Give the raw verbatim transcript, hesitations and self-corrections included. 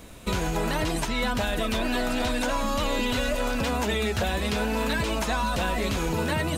Nani